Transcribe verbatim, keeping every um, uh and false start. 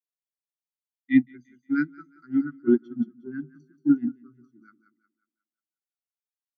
Entre sus plantas hay una colección de plantas suculentas de Sudáfrica.